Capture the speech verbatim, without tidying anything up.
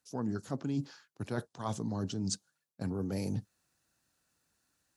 form your company, protect profit margins, and remain